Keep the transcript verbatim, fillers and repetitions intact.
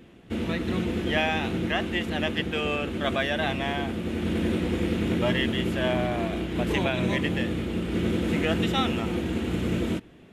Ya gratis, ada fitur prabayara, anak baru bisa masih bang edit ya. Si gratis sana.